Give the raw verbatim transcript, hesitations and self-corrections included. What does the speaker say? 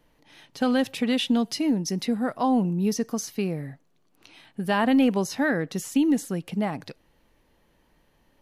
to lift traditional tunes into her own musical sphere. That enables her to seamlessly connect